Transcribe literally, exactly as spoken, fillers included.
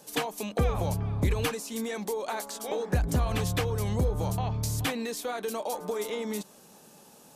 far from over. You don't wanna see me and bro axe. Old Black Town and stolen Rover. Spin this ride on a hot boy aiming.